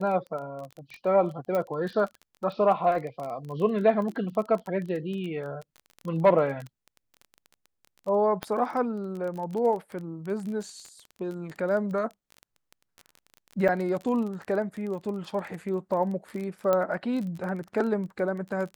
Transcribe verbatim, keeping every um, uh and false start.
ف- فتشتغل فتبقى كويسه. ده الصراحه حاجه، فانا اظن ان احنا ممكن نفكر في حاجات زي دي آه، من بره يعني. هو بصراحة الموضوع في البيزنس في الكلام ده يعني يطول الكلام فيه ويطول الشرح فيه والتعمق فيه، فأكيد هنتكلم كلام. انت